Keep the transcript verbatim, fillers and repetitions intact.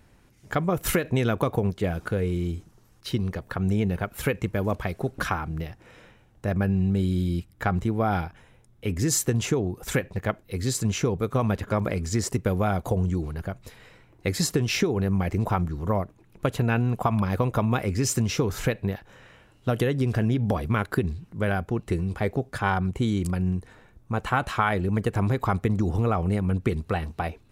คำว่า threat นี่เราก็คงจะเคยชินกับคำนี้นะครับ threat ที่แปลว่าภัยคุกคามเนี่ยแต่มันมีคำที่ว่า existential threat นะครับ existential ก็มาจากคำว่า exist ที่แปลว่าคงอยู่นะครับ existential เนี่ยหมายถึงความอยู่รอดเพราะฉะนั้นความหมายของคำว่า existential threat เนี่ยเราจะได้ยินคำนี้บ่อยมากขึ้นเวลาพูดถึงภัยคุกคามที่มันมาท้าทายหรือมันจะทำให้ความเป็นอยู่ของเราเนี่ยมันเปลี่ยนแปลงไป